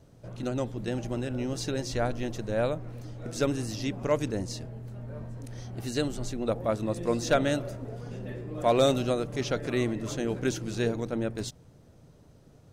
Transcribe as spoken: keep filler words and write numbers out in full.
que nós não podemos de maneira nenhuma silenciar diante dela e precisamos exigir providência. E fizemos uma segunda parte do nosso pronunciamento, falando de uma queixa-crime do senhor Prisco Bezerra contra a minha pessoa.